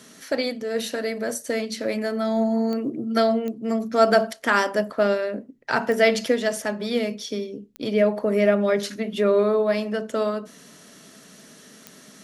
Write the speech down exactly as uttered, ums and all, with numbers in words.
Sofrido, eu chorei bastante. Eu ainda não, não, não tô adaptada com a... Apesar de que eu já sabia que iria ocorrer a morte do Joe, eu ainda tô